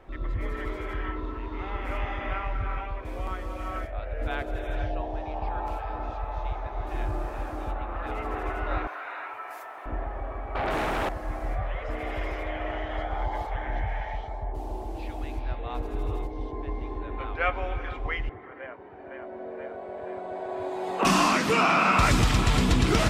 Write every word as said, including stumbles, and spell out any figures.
The fact that so many churches seem to have chewing them up, spitting them out. The devil is waiting for them. them, them, them.